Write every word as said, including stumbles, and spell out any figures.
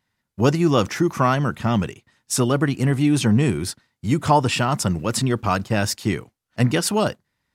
Whether you love true crime or comedy, celebrity interviews or news, you call the shots on what's in your podcast queue. And guess what?